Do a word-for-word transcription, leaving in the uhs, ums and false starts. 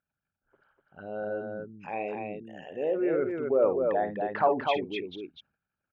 um, and an area of the world and the culture which